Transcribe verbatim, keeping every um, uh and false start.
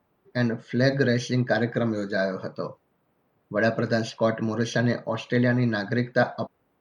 And flag racing કાર્યક્રમ યોજાયો હતો. વડાપ્રધાન સ્કોટ મોરિસને ઓસ્ટ્રેલિયાની નાગરિકતા